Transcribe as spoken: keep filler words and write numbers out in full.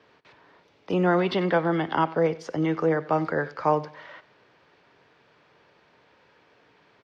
The Norwegian government operates a nuclear bunker called